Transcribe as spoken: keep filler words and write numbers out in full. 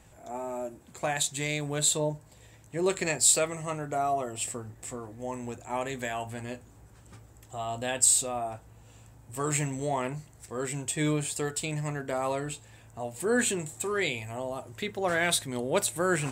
uh, Class J whistle, you're looking at seven hundred dollars for, for one without a valve in it. Uh, that's uh, version one. Version two is thirteen hundred dollars. Now version three, a lot, people are asking me, well, what's version